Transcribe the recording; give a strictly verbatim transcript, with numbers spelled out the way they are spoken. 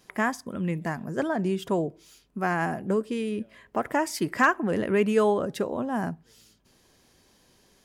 podcast cũng là một nền tảng và rất là digital. Và đôi khi podcast chỉ khác với lại radio ở chỗ là